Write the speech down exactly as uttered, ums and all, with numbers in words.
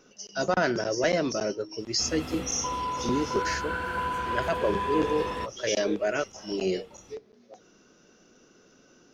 abana bayambaraga ku bisage (inyogosho) naho abagore bo bakayambara ku mwego